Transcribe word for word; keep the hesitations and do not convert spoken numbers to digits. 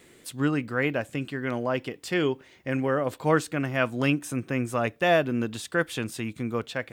It's really great. I think you're going to like it too. And we're, of course, going to have links and things like that in the description so you can go check it out.